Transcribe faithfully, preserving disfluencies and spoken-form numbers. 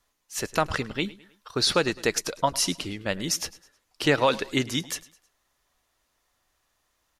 Cette imprimerie reçoit des textes antiques et humanistes qu'Herold édite.